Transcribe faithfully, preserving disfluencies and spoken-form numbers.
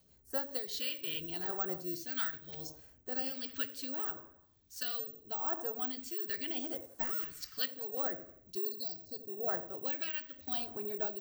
So if they're shaping and I want to do sun articles, then I only put two out. So the odds are one and two. They're going to hit it fast. Click reward. Do it again. Click reward. But what about at the point when your dog is